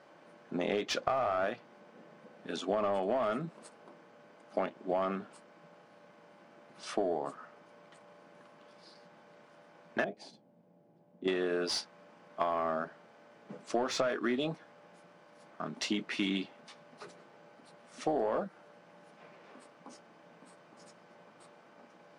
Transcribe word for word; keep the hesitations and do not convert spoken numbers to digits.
and the H I is one oh one point one four. Next is our foresight reading on T P four.